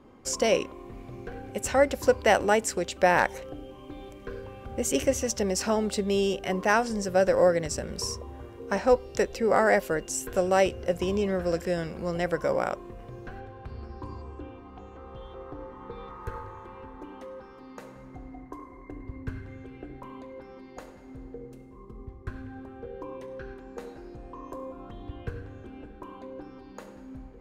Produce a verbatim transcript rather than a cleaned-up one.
state. It's hard to flip that light switch back. This ecosystem is home to me and thousands of other organisms. I hope that through our efforts, the light of the Indian River Lagoon will never go out.